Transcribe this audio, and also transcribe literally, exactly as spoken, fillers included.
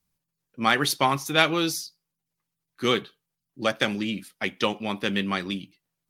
My response to that was, good. Let them leave. I don't want them in my league.